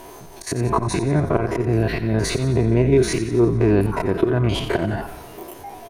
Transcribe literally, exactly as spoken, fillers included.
se considera parte de la generación de medio siglo de la literatura mexicana.